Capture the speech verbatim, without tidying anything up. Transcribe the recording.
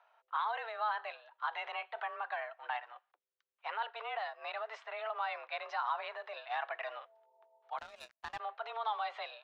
ആ ഒരു വിവാഹത്തിൽ അദ്ദേഹത്തിന് എട്ട് പെൺമക്കൾ ഉണ്ടായിരുന്നു. എന്നാൽ പിന്നീട് നിരവധി സ്ത്രീകളുമായും കെരിഞ്ച അവിഹിതത്തിൽ ഏർപ്പെട്ടിരുന്നു. ഒടുവിൽ തന്റെ മുപ്പത്തിമൂന്നാം വയസ്സിൽ